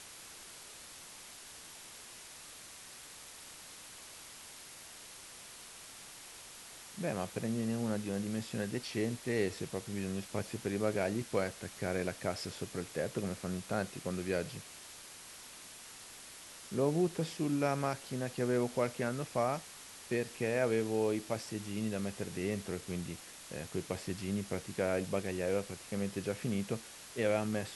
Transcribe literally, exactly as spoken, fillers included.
Beh, ma prendine una di una dimensione decente e se proprio bisogna di spazio per i bagagli puoi attaccare la cassa sopra il tetto come fanno in tanti quando viaggi. L'ho avuta sulla macchina che avevo qualche anno fa perché avevo i passeggini da mettere dentro e quindi eh, quei passeggini in pratica il bagagliaio era praticamente già finito e aveva messo